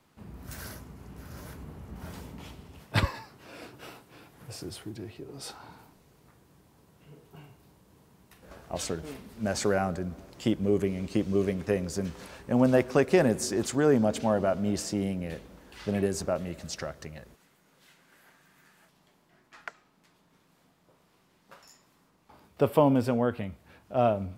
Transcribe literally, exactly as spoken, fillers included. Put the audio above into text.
This is ridiculous. I'll sort of mess around and keep moving and keep moving things. And, and when they click in, it's, it's really much more about me seeing it than it is about me constructing it. The foam isn't working. Um,